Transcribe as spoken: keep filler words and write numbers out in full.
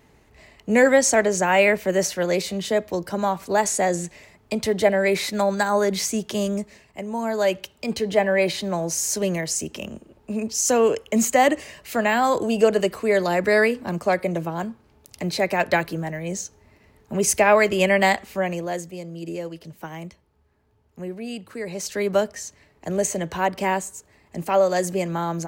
Nervous, our desire for this relationship will come off less as intergenerational knowledge seeking and more like intergenerational swinger seeking. So instead, for now, we go to the Queer Library on Clark and Devon and check out documentaries. And we scour the internet for any lesbian media we can find. And we read queer history books and listen to podcasts and follow lesbian moms